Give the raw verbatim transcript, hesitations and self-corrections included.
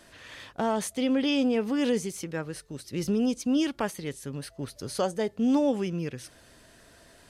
стремление выразить себя в искусстве, изменить мир посредством искусства, создать новый мир искусства.